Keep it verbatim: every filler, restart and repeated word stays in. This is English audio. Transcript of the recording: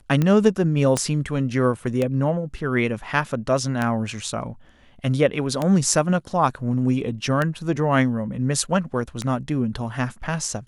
I know that the meal seemed to endure for the abnormal period of half a dozen hours or so, and yet it was only seven o'clock when we adjourned to the drawing-room, and Miss Wentworth was not due until half-past seven.